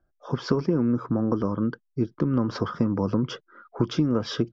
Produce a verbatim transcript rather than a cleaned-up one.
Хувьсгалын өмнөх Монгол оронд эрдэм ном сурахын боломж хүчийн гал шиг